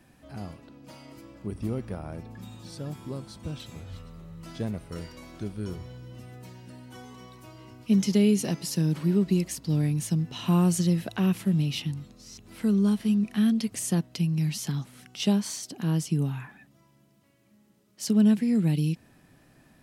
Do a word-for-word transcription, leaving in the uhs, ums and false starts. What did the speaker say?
Out with your guide, self-love specialist, Jennifer DeVue. In today's episode, we will be exploring some positive affirmations for loving and accepting yourself just as you are. So whenever you're ready,